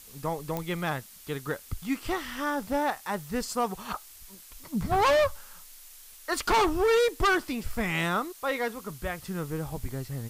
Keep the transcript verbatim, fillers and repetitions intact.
Don't don't get mad. Get a grip. You can't have that at this level. What? It's called rebirthing, fam. Bye, you guys. Welcome back to another video. Hope you guys had an